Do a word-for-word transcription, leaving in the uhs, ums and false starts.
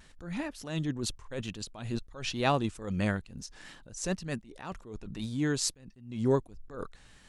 Perhaps Lanyard was prejudiced by his partiality for Americans, a sentiment the outgrowth of the years spent in New York with Burke.